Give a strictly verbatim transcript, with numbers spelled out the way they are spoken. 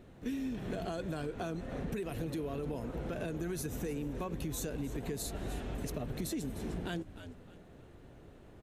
Uh, no, um, pretty much I can do what I want, but um, there is a theme. Barbecue certainly, because it's barbecue season, and, and